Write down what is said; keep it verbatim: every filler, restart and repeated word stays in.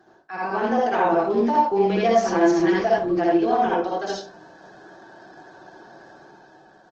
Acabant de treure punta, convé llançar l'encenall del contenidor en el pot d'escó.